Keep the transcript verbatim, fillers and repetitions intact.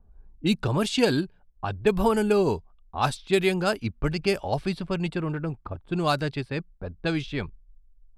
ఈ కమర్షియల్ అద్దె భవనంలో ఆశ్చర్యంగా ఇప్పటికే ఆఫీసు ఫర్నిచర్ ఉండటం ఖర్చును ఆదా చేసే పెద్ద విషయం.